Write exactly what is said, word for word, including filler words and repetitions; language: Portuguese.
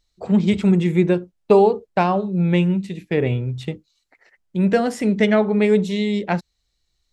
com um ritmo de vida totalmente diferente. Então, assim, tem algo meio de